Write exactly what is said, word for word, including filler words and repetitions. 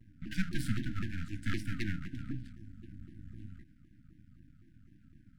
カットするところから撮影したわけなんだけど